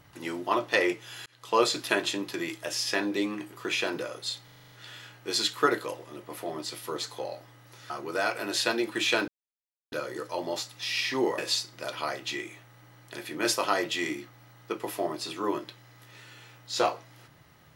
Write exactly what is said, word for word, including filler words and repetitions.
And you want to pay close attention to the ascending crescendos. This is critical in the performance of First Call. Uh, without an ascending crescendo, you're almost sure to miss that high G. And if you miss the high G, the performance is ruined. So,